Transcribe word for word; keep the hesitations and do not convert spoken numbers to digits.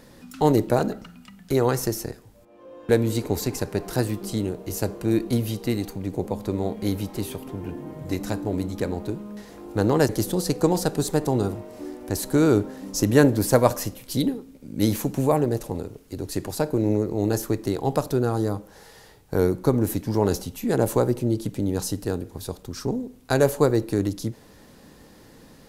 en EHPAD et en S S R. La musique, on sait que ça peut être très utile et ça peut éviter des troubles du comportement et éviter surtout de, des traitements médicamenteux. Maintenant, la question, c'est comment ça peut se mettre en œuvre. Parce que c'est bien de savoir que c'est utile, mais il faut pouvoir le mettre en œuvre. Et donc c'est pour ça qu'on a souhaité, en partenariat, euh, comme le fait toujours l'Institut, à la fois avec une équipe universitaire du professeur Touchon, à la fois avec euh, l'équipe